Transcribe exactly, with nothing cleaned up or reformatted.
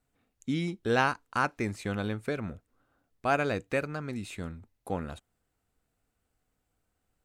y la atención al enfermo para la eterna medición con las